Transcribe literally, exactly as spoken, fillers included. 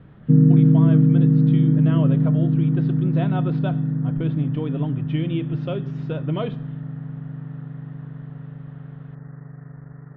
forty-five minutes to an hour. They cover all three disciplines and other stuff. I personally enjoy the longer journey episodes uh, the most.